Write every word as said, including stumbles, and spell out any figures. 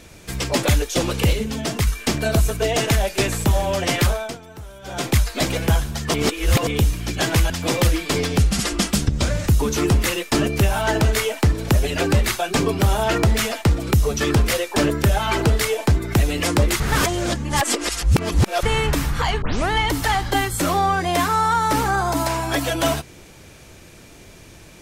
गल चुम के तरस दे रह के सोने मैं कहना हीरो ना कोई कुछ तेरे को प्यार मिलिया मेरा गरीब बंद मार मिलिया कुछ तेरे को प्यार मिलिया मेरा गरीब हाय मैं पैदल सोने मैं कहना